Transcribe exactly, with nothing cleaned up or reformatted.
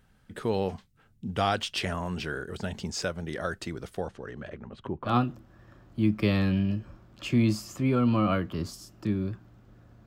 Cool Dodge Challenger. It was nineteen seventy R T with a four forty Magnum. It was a cool car. You can choose three or more artists to